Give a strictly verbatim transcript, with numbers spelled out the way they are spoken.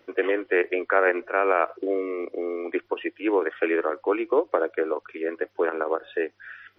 evidentemente en cada entrada un, un dispositivo de gel hidroalcohólico para que los clientes puedan lavarse